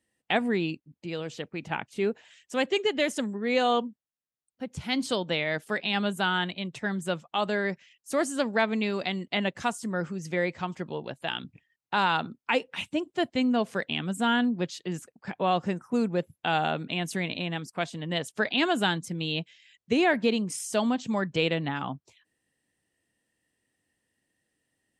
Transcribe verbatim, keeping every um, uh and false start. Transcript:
every dealership we talk to. So I think that there's some real potential there for Amazon in terms of other sources of revenue and, and a customer who's very comfortable with them. Um, I, I think the thing though for Amazon, which is, well, I'll conclude with um, answering A and M's question in this. For Amazon, to me, they are getting so much more data now.